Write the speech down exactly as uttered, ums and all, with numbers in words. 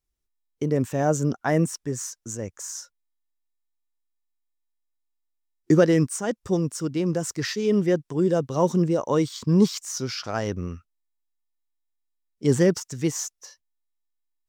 in den Versen eins bis sechs. Über den Zeitpunkt, zu dem das geschehen wird, Brüder, brauchen wir euch nichts zu schreiben. Ihr selbst wisst,